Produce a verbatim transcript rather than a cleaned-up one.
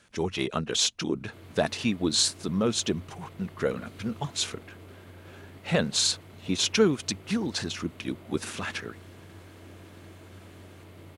Georgie understood that he was the most important grown-up in Oxford. Hence, he strove to gild his rebuke with flattery.